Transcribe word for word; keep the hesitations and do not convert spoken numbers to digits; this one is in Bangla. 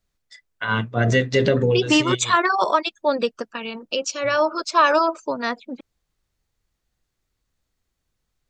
আর বাজেট যেটা আপনি বলেছি। ভিভো ছাড়াও অনেক ফোন দেখতে পারেন, এছাড়াও হচ্ছে আরো ফোন আছে।